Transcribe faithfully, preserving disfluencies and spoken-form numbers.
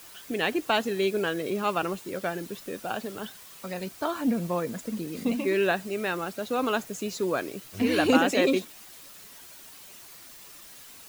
Minäkin pääsin liikunnan, niin ihan varmasti jokainen pystyy pääsemään. Okei, eli tahdon voimasta kiinni. Kyllä, nimenomaan sitä suomalaista sisua, niin sillä pääsee. Pit-